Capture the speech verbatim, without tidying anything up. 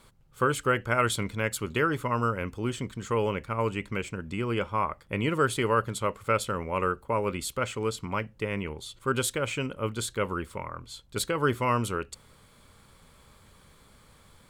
First, Greg Patterson connects with dairy farmer and Pollution Control and Ecology Commissioner Delia Hawk and University of Arkansas professor and water quality specialist Mike Daniels for a discussion of Discovery Farms. Discovery Farms are a